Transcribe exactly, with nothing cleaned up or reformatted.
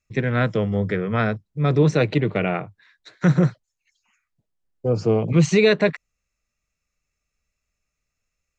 てるなと思うけど、まあ、まあ、どうせ飽きるから、そうそう、虫がたく